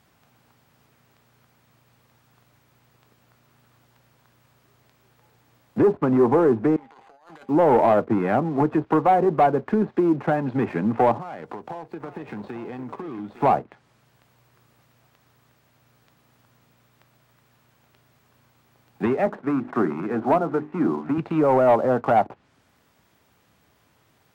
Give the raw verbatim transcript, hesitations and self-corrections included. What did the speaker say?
This maneuver is being performed at low R P M, which is provided by the two-speed transmission for high propulsive efficiency in cruise flight. The X V three is one of the few V T O L aircraft